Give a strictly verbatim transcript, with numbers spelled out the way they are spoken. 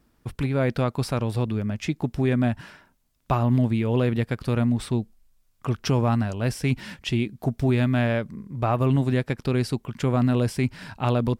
Vplýva aj to, ako sa rozhodujeme. Či kupujeme palmový olej, vďaka ktorému sú klčované lesy, či kupujeme bavlnu, vďaka ktorej sú klčované lesy, alebo